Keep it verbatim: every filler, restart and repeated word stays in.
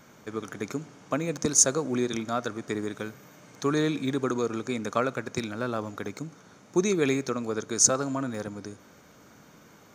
வாய்ப்புகள் கிடைக்கும். பணியிடத்தில் சக ஊழியர்களின் ஆதரவை பெறுவீர்கள். தொழிலில் ஈடுபடுபவர்களுக்கு இந்த காலகட்டத்தில் நல்ல லாபம் கிடைக்கும். புதிய வேலையை தொடங்குவதற்கு சாதகமான நேரம் இது.